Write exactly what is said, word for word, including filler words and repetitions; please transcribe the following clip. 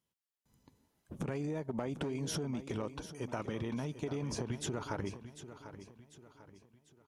Fraideak bahitu egin zuen Mikelot, eta bere nahikeriaren zerbitzura jarri.